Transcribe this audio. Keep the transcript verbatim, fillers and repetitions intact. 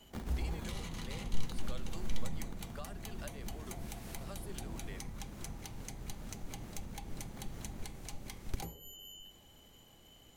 దీనిలో నేమ్, స్కర్దు మరియు కార్గిల్ అనే మూడు తహసీల్లు ఉండేవి.